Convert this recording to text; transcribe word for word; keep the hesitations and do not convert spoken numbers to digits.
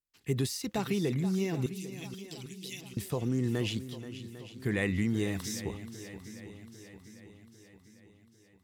et de séparer la lumière des une formule magique, que la lumière soit.